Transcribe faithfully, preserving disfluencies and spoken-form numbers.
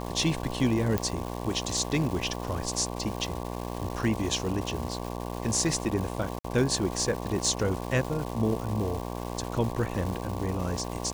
The chief peculiarity which distinguished Christ's teaching from previous religions consisted in the fact that those who accepted it strove ever more and more to comprehend and realize its